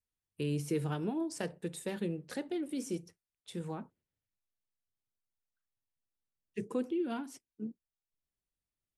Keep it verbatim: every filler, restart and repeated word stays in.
Et c'est vraiment, ça peut te faire une très belle visite, tu vois. C'est connu, hein? c'est-